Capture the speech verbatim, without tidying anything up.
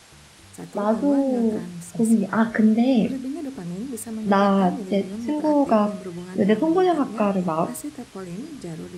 나도 고민이. 아 근데 나 제 친구가 외대 송분해학과를 나